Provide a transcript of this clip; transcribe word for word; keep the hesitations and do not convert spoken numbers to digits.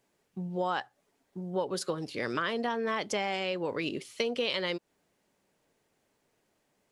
what what was going through your mind on that day? What were you thinking? And I'm